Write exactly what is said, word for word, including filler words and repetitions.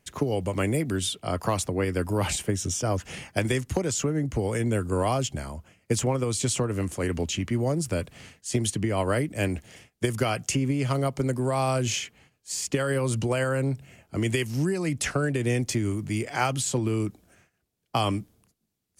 It's cool, but my neighbors uh, across the way, their garage faces south, and they've put a swimming pool in their garage now. It's one of those just sort of inflatable, cheapy ones that seems to be all right. And they've got T V hung up in the garage, stereos blaring. I mean, they've really turned it into the absolute um,